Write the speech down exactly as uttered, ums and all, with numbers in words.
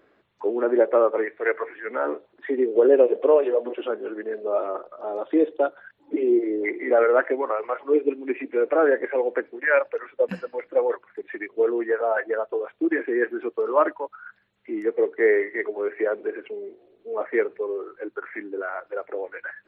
con una dilatada trayectoria profesional. Siringuelero de pro, lleva muchos años viniendo a, a la fiesta. Y, y la verdad que, bueno, además no es del municipio de Pravia, que es algo peculiar, pero eso también demuestra, bueno, pues que el Siringuelo llega, llega a toda Asturias y es de Soto del Barco. Y yo creo que, que como decía antes, es un, un acierto el perfil de la, de la pregonera.